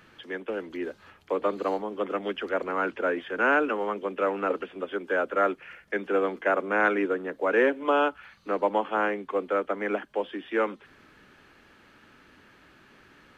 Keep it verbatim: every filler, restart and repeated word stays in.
acontecimientos en vida. Por lo tanto, nos vamos a encontrar mucho carnaval tradicional, nos vamos a encontrar una representación teatral entre Don Carnal y Doña Cuaresma, nos vamos a encontrar también la exposición